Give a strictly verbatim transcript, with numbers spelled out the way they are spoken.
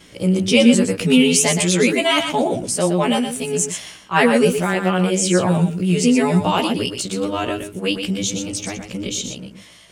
in the gyms or the community centers or even at home. So one of the things I really thrive on is your own, using your own body weight to do a lot of weight conditioning and strength conditioning.